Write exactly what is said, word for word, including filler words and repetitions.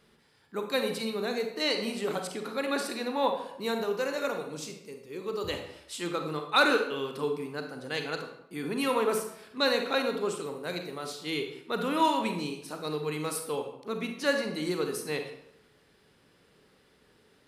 ろっかいにいちイニング投げてにじゅうはちきゅうかかりましたけども、に安打打たれながらも無失点ということで、収穫のある投球になったんじゃないかなというふうに思います。まあね、下位の投手とかも投げてますし、まあ、土曜日に遡りますと、まあ、ピッチャー陣で言えばですね、